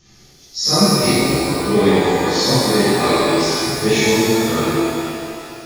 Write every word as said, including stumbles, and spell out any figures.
Some people are calling for a software development's official return.